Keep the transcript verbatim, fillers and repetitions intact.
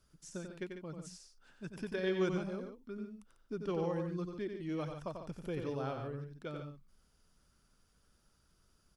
Second once, today when I opened the door and looked at you, I thought the fatal hour had come.